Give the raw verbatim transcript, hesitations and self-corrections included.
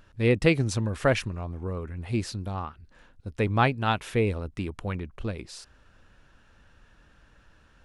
They had taken some refreshment on the road and hastened on, that they might not fail at the appointed place.